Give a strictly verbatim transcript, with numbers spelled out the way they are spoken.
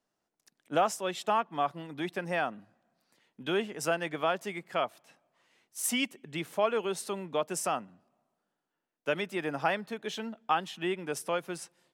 Lasst euch stark machen durch den Herrn, durch seine gewaltige Kraft. Zieht die volle Rüstung Gottes an, damit ihr den heimtückischen Anschlägen des Teufels